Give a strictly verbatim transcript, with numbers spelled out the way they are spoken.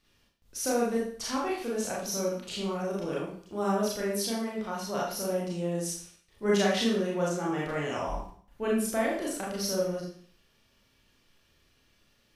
So the topic for this episode came out of the blue. While I was brainstorming possible episode ideas, rejection really wasn't on my brain at all. What inspired this episode was